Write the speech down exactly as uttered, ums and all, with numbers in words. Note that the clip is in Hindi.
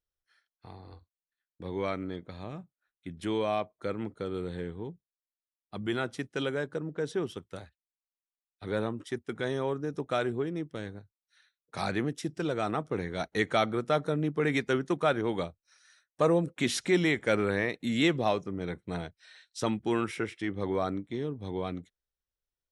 हाँ, भगवान ने कहा कि जो आप कर्म कर रहे हो, अब बिना चित्त लगाए कर्म कैसे हो सकता है? अगर हम चित्त कहीं और दे तो कार्य हो ही नहीं पाएगा। कार्य में चित्त लगाना पड़ेगा, एकाग्रता करनी पड़ेगी, तभी तो कार्य होगा। पर हम किसके लिए कर रहे हैं, ये भाव तुम्हें रखना है। संपूर्ण सृष्टि भगवान की और भगवान की